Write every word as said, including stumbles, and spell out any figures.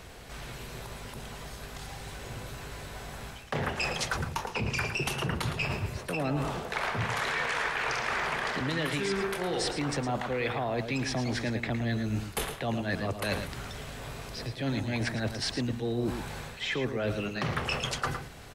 Come on. The minute he spins him up very high, Ding Song's going to come in and dominate like that. So Johnny Huang's going to have to spin the ball shorter over the net.